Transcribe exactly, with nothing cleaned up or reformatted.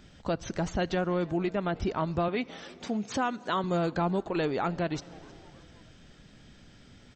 ვთქვათ, გასაჯაროებული და მათი ამბავი, თუმცა ამ გამოკვლევი ანგარის